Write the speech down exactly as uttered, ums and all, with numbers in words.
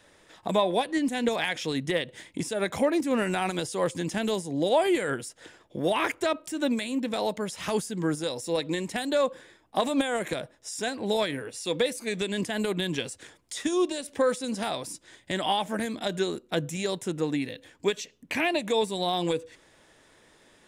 about what Nintendo actually did. He said, according to an anonymous source, Nintendo's lawyers walked up to the main developer's house in Brazil. So like Nintendo of America sent lawyers, so basically the Nintendo ninjas, to this person's house and offered him a, de- a deal to delete it, which kind of goes along with